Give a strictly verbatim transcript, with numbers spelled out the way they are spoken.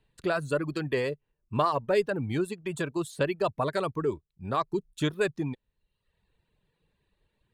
Class జరుగుతుంటే మా అబ్బాయి తన మ్యూజిక్ టీచర్కు సరిగ్గా పలకనప్పుడు నాకు చిర్రెత్తింది.